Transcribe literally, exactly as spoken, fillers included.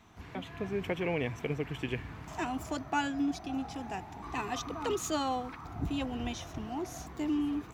Aș putea să face România, sperăm să câștige. Da, în fotbal nu știi niciodată. Da, așteptăm să fie un meci frumos. Suntem